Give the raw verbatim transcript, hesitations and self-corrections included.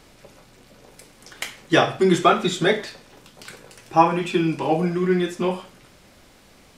Ja, ich bin gespannt, wie es schmeckt. Ein paar Minütchen brauchen die Nudeln jetzt noch.